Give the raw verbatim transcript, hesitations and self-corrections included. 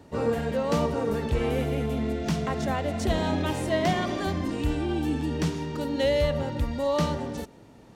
Over and over again, I try to tell myself that we could never be more than just